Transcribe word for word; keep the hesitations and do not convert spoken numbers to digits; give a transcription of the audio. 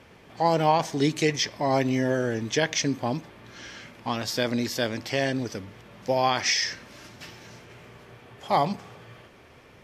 on-off leakage on your injection pump on a seventy-seven ten with a Bosch pump.